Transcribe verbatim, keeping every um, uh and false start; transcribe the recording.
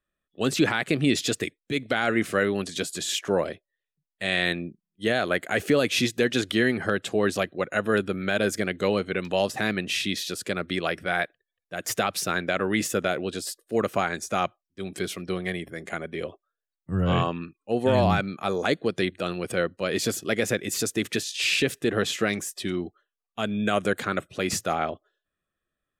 once you hack him, he is just a big battery for everyone to just destroy. And yeah, like I feel like she's they're just gearing her towards like whatever the meta is gonna go if it involves Ham, and she's just gonna be like that that stop sign, that Orisa that will just fortify and stop Doomfist from doing anything kind of deal. Right. Um overall and- I'm I like what they've done with her, but it's just like I said, it's just they've just shifted her strengths to another kind of play style.